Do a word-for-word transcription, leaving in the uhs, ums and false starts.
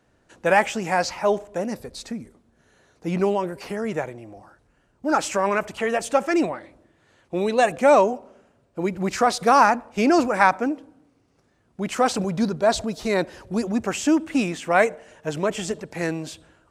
that actually has health benefits to you, that you no longer carry that anymore. We're not strong enough to carry that stuff anyway. When we let it go, and we, we trust God, He knows what happened. We trust Him, we do the best we can. We, we pursue peace, right, as much as it depends